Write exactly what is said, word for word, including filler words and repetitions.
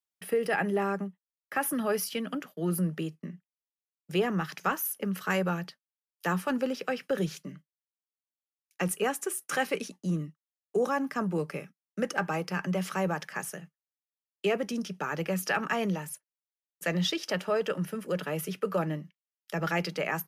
Filteranlagen, Kassenhäuschen und Rosenbeeten. Wer macht was im Freibad? Davon will ich euch berichten. Als erstes treffe ich ihn, Orhan Kamburke, Mitarbeiter an der Freibadkasse. Er bedient die Badegäste am Einlass. Seine Schicht hat heute um fünf Uhr dreißig begonnen. Da bereitet er erst